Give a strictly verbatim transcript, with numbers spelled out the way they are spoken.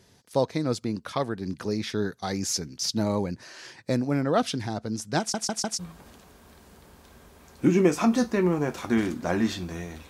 volcanoes being covered in glacier ice and snow, and and when an eruption happens, that's that's that's. that's... 요즘에 삼재 때문에 다들 난리신데